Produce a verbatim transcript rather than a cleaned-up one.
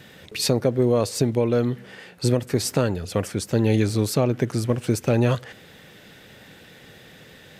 Pisanka była symbolem zmartwychwstania, zmartwychwstania Jezusa, ale tego zmartwychwstania